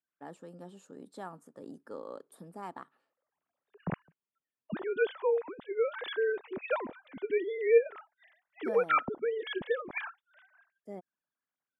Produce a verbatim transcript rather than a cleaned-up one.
来说应该是属于这样子的一个存在吧。有的时候我们这个还是挺像这个的音乐啊，因为大部分也是这样的。对。